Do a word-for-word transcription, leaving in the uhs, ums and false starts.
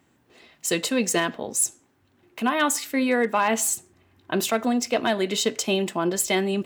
So two examples. Can I ask for your advice? I'm struggling to get my leadership team to understand the